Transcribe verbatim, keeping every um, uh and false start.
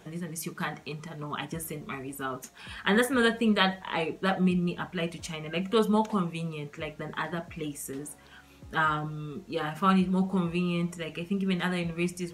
and this and this you can't enter. No, I just sent my results. And that's another thing that I that made me apply to China. Like, it was more convenient like than other places. Um yeah, I found it more convenient. Like, I think even other universities